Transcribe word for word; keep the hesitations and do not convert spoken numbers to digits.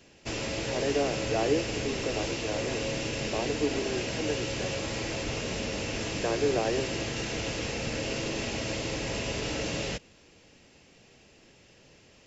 자네가 라이언 스님과 나누지 않은 많은 부분을 설명해주라. 나는 라이언 스님.